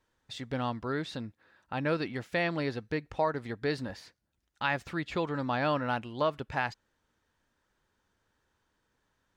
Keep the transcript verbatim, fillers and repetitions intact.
You've been on, Bruce, and I know that your family is a big part of your business. I have three children of my own, and I'd love to pass